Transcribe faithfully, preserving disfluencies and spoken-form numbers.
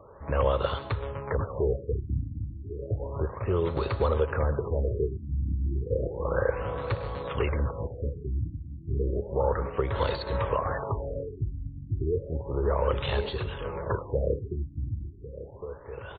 No other comparison. Distilled with one-of-a-kind botanicals, leading to wild and free place can provide. The essence of the island captured.